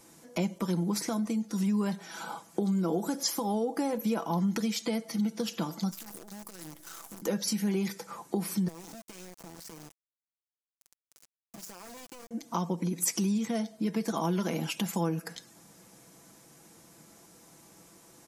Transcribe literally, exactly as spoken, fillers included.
jemanden im Ausland interviewen, um nachzufragen, wie andere Städte mit der Stadtnatur umgehen und ob sie vielleicht auf neue Ideen sind. Das Anliegen aber bleibt das Gleiche wie bei der allerersten Folge.